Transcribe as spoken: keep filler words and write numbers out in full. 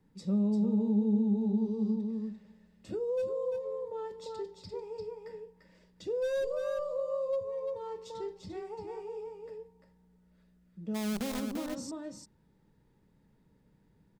told. Too much to take, too much to take. Don't want my